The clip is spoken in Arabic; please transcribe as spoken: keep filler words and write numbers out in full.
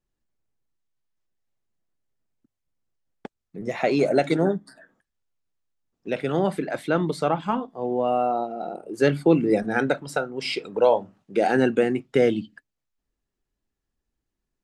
دي حقيقة، لكن هو لكن هو في الافلام بصراحة هو زي الفل. يعني عندك مثلا وش اجرام، جاءنا البيان التالي.